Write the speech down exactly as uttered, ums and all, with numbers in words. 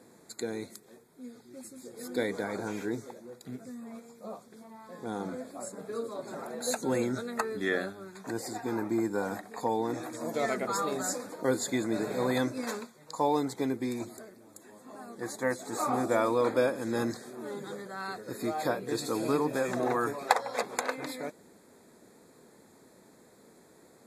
This guy, this guy died hungry. Um, spleen. Yeah. This is going to be the colon. Oh God, I gotta sneeze. Or excuse me, the ileum. Yeah. Colon's going to be. It starts to smooth out a little bit, and then if you cut just a little bit more.